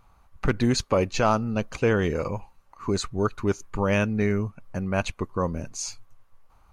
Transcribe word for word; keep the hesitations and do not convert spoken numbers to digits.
Produced by John Naclerio, who has worked with Brand New and Matchbook Romance.